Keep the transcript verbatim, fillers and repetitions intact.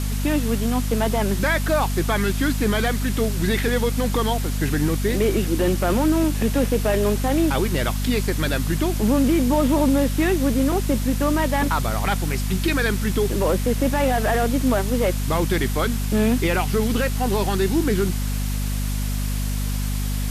Monsieur, je vous dis non, c'est madame. D'accord, c'est pas monsieur, c'est madame plutôt. Vous écrivez votre nom comment? Parce que je vais le noter. Mais je vous donne pas mon nom. Plutôt, c'est pas le nom de famille. Ah oui, mais alors qui est cette madame plutôt? Vous me dites bonjour monsieur, je vous dis non, c'est plutôt madame. Ah bah alors là, faut m'expliquer madame plutôt. Bon, c'est pas grave. Alors dites-moi, vous êtes? Bah au téléphone. Mmh. Et alors, je voudrais prendre rendez-vous, mais je ne